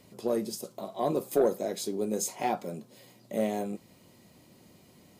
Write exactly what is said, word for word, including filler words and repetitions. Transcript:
Play just on the fourth, actually, when this happened, and